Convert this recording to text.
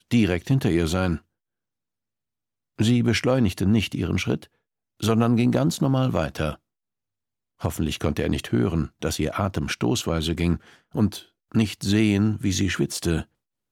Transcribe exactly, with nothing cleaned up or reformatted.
direkt hinter ihr sein. Sie beschleunigte nicht ihren Schritt, sondern ging ganz normal weiter. Hoffentlich konnte er nicht hören, dass ihr Atem stoßweise ging, und nicht sehen, wie sie schwitzte.